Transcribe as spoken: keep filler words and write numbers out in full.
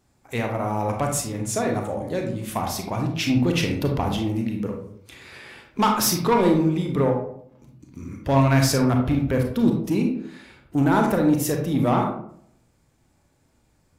e avrà la pazienza e la voglia di farsi quasi cinquecento pagine di libro. Ma siccome un libro può non essere un appeal per tutti, un'altra iniziativa